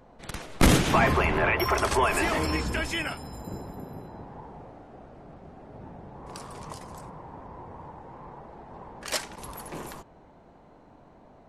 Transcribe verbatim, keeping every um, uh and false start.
Spy plane ready for deployment.